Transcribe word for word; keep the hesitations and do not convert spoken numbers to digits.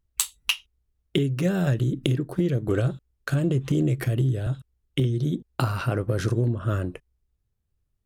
Egaari erikwiragura kandi etaine kariya eri aha rubaju rw'omuhanda.